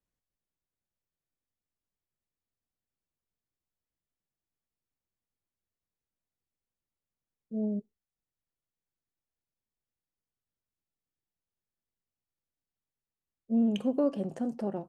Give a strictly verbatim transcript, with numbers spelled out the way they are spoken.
음, 음, 그거 괜찮더라.